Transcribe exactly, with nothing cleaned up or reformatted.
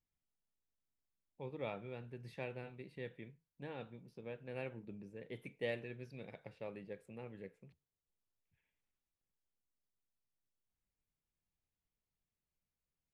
Olur abi, ben de dışarıdan bir şey yapayım. Ne abi, bu sefer neler buldun bize? Etik değerlerimizi mi aşağılayacaksın? Ne yapacaksın?